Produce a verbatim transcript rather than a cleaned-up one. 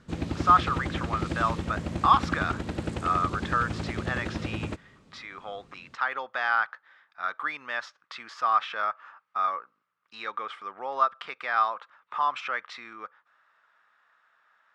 Sasha rings for one of the belts, but Asuka uh, returns to N X T to hold the title back. Uh, Green Mist to Sasha. Uh, Io goes for the roll-up, kick out, palm strike to